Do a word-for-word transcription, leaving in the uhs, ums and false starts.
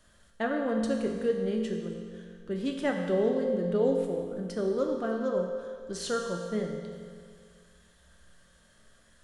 Everyone took it good-naturedly, but he kept doling the doleful until little by little the circle thinned.